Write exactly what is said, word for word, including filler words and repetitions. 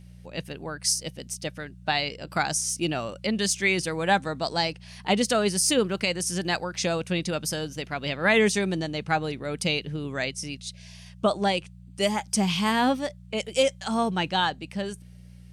if it works, if it's different by across, you know, industries or whatever. But like, I just always assumed, okay, this is a network show with twenty-two episodes. They probably have a writer's room, and then they probably rotate who writes each. But like that to have it, it oh my God, because